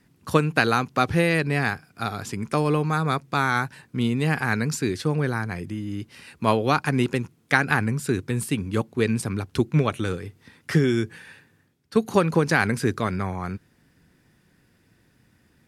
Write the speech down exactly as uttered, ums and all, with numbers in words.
คนแต่ละประเภทเนี่ยสิงโตโลมาหมาป่ามีเนี่ยอ่านหนังสือช่วงเวลาไหนดีหมอบอกว่าอันนี้เป็นการอ่านหนังสือเป็นสิ่งยกเว้นสำหรับทุกหมวดเลยคือทุกคนควรจะอ่านหนังสือก่อนนอน